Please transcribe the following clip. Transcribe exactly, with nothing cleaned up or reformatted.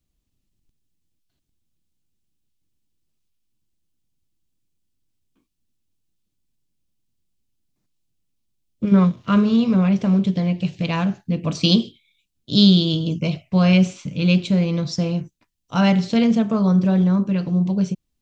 No, a mí me molesta mucho tener que esperar de por sí y después el hecho de, no sé, a ver, suelen ser por control, ¿no? Pero como un poco ese